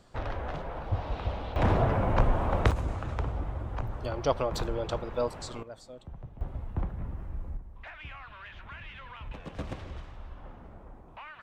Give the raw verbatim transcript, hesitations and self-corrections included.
Yeah, I'm dropping artillery on top of the buildings on the left side.